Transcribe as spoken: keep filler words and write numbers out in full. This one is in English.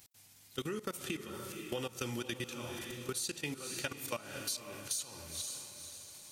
A group of people, one of them with a guitar, were sitting by the campfires singing songs.